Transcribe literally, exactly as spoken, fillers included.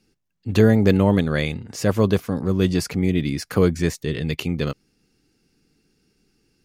During the Norman reign, several different religious communities coexisted in the kingdom.